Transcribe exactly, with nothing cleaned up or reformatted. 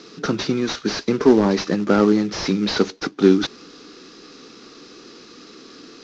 continues with improvised and variant themes of the blues.